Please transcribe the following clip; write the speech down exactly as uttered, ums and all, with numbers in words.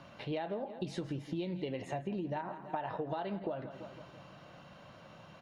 fiado y suficiente versatilidad para jugar en cualquier